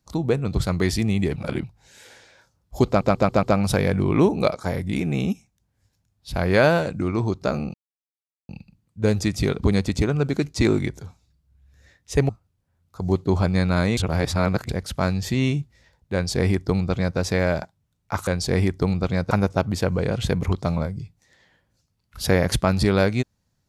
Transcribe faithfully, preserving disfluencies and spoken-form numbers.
tuh Ben untuk sampai sini, dia bilang. Hutang tang tang tang saya dulu nggak kayak gini. Saya dulu hutang dan cicil punya cicilan lebih kecil gitu. Saya mau kebutuhannya naik, saya sangat ekspansi, dan saya hitung ternyata saya akan saya hitung ternyata akan tetap bisa bayar, saya berhutang lagi. Saya ekspansi lagi,